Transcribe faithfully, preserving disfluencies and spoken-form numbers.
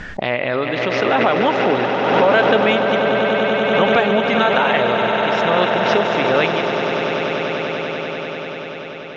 É, ela deixou você levar uma folha. Agora também, tipo, não pergunte nada a ela, porque senão ela é como seu filho. Ela